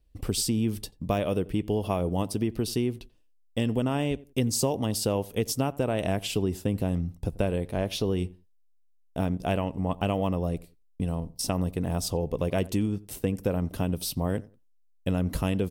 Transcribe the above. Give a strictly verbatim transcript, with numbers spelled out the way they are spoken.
perceived by other people, how I want to be perceived. And when I insult myself, it's not that I actually think I'm pathetic. I actually, um, I don't want, I don't want to like, you know, sound like an asshole, but like I do think that I'm kind of smart and I'm kind of